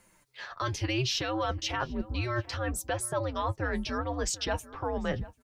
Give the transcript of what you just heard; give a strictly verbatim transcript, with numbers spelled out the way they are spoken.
On today's show, I'm chatting with New York Times bestselling author and journalist Jeff Pearlman.